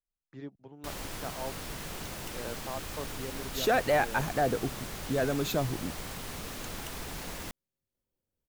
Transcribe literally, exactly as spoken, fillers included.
biri bununla işte altı e, sabit kalıp diğerleri... Sha ɗaya a haɗa da uku ya zama sha hudu.